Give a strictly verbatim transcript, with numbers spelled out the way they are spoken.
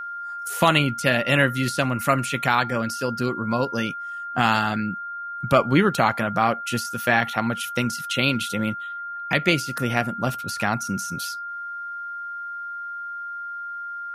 funny to interview someone from Chicago and still do it remotely. Um, but we were talking about just the fact how much things have changed. I mean, I basically haven't left Wisconsin since